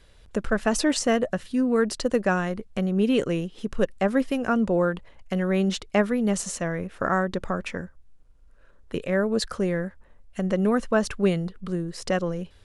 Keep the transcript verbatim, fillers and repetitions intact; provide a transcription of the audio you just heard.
The professor said a few words to the guide, and immediately he put everything on board and arranged every necessary for our departure. The air was clear, and the northwest wind blew steadily.